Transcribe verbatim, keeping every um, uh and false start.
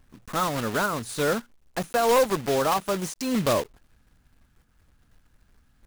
Prowling around, sir. I fell overboard off of the steamboat.